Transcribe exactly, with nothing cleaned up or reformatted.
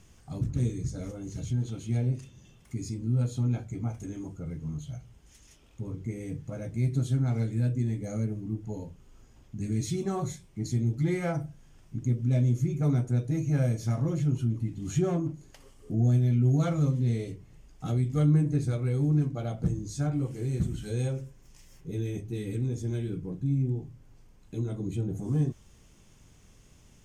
a ustedes, a las organizaciones sociales, que sin duda son las que más tenemos que reconocer. Porque para que esto sea una realidad tiene que haber un grupo de vecinos que se nuclea y que planifica una estrategia de desarrollo en su institución o en el lugar donde habitualmente se reúnen para pensar lo que debe suceder en, este, en un escenario deportivo, en una comisión de fomento.